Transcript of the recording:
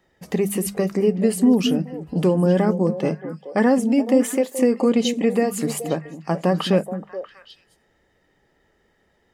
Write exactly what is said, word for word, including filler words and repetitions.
В тридцать пять лет без мужа, дома и работы, разбитое сердце и горечь предательства, а также